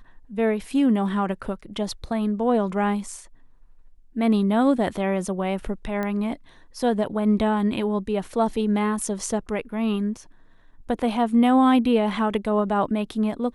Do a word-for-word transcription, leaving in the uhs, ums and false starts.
very few know how to cook just plain boiled rice. Many know that there is a way of preparing it so that when done it will be a fluffy mass of separate grains, but they have no idea how to go about making it look